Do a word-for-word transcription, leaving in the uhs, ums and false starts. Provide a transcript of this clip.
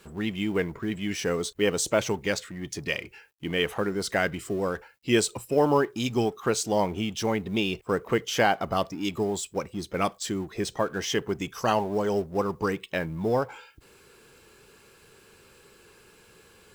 review and preview shows, we have a special guest for you today. You may have heard of this guy before. He is former Eagle Chris Long. He joined me for a quick chat about the Eagles, what he's been up to, his partnership with the Crown Royal Water Break, and more.